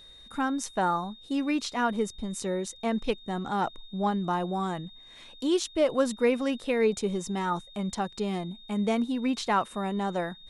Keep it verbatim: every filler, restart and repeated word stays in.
Crumbs fell, he reached out his pincers and picked them up one by one. Each bit was gravely carried to his mouth and tucked in, and then he reached out for another.